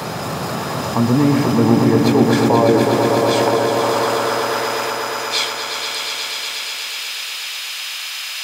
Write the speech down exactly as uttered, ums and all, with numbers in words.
Underneath there will be a Talk five